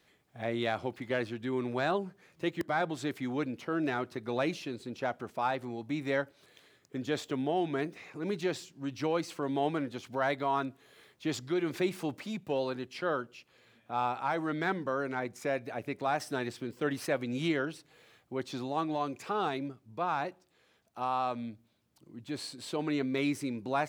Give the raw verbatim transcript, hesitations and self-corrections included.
I uh, hope you guys are doing well. Take your Bibles, if you would, and turn now to Galatians in chapter five, and we'll be there in just a moment. Let me just rejoice for a moment and just brag on just good and faithful people in a church. Uh, I remember, and I'd said, I think last night, it's been thirty-seven years, which is a long, long time, but um, just so many amazing blessings.